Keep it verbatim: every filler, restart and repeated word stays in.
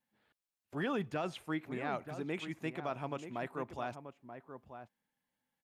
really does freak me really out because it makes you think about how much microplastic how much microplastic